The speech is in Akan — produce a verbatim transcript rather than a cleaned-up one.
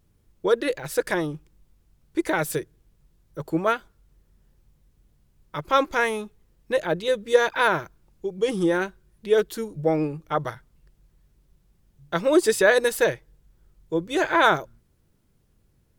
wɔde asekan, pikaase, akuma, apampan ne adeɛ biara a wobehia de atu bɔn aba. Ɛho nhyehyɛe ne sɛ, obiara a